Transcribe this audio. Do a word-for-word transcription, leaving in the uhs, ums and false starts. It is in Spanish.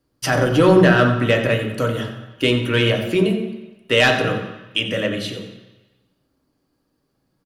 Desarrolló una amplia trayectoria que incluía cine, teatro y televisión.